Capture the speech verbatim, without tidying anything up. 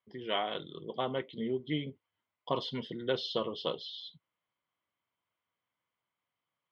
tijɛal dɣa mi akken yugi, qersen fell-as s rrsas.